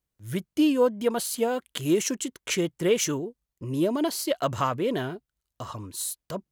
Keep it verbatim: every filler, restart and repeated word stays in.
वित्तीयोद्यमस्य केषुचित् क्षेत्रेषु नियमनस्य अभावेन अहं स्तब्धः।